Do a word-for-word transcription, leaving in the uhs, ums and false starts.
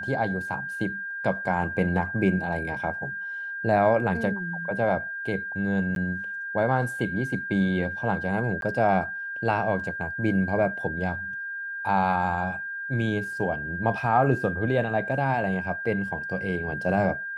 ที่อายุสามสิบกับการเป็นนักบินอะไรเงี้ยครับผมแล้วหลังอืจากนั้นผมก็จะมแบบเก็บเงินไว้ประมาณสิบยี่สิบปีพอหลังจากนั้นผมก็จะลาออกจากนักบินเพราะแบบผมอยากอ่ามีสวนมะพร้าวหรือสวนทุเรียนอะไรก็ได้อะไรเงี้ยครับเป็นของตัวเองมันจะได้แบบ